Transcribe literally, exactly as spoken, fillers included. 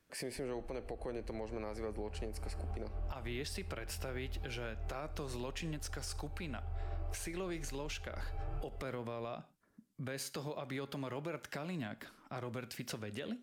Si myslím, že úplne pokojne to môžeme nazývať zločinecká skupina. A vieš si predstaviť, že táto zločinecká skupina v silových zložkách operovala bez toho, aby o tom Robert Kaliňák a Robert Fico vedeli?